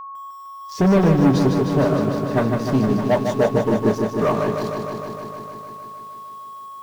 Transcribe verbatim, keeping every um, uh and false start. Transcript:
Similar use of the term can be seen in hot swappable disk drives.